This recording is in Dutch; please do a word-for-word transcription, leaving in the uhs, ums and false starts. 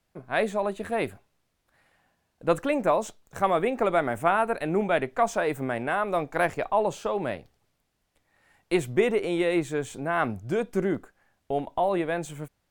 Hij zal het je geven. Dat klinkt als, ga maar winkelen bij mijn vader en noem bij de kassa even mijn naam, dan krijg je alles zo mee. Is bidden in Jezus' naam de truc om al je wensen vervuld